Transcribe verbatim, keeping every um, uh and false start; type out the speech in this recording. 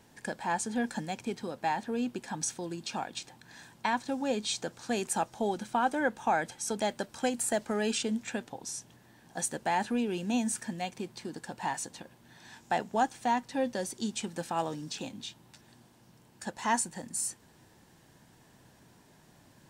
The capacitor connected to a battery becomes fully charged, after which the plates are pulled farther apart so that the plate separation triples, as the battery remains connected to the capacitor. By what factor does each of the following change? Capacitance,